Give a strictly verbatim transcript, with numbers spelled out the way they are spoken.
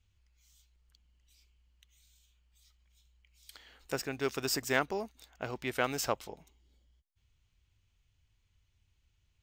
That's going to do it for this example. I hope you found this helpful.